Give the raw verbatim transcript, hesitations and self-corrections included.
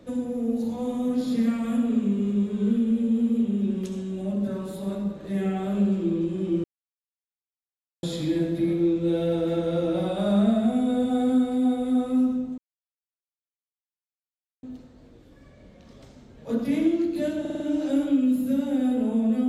وتلك الأمثال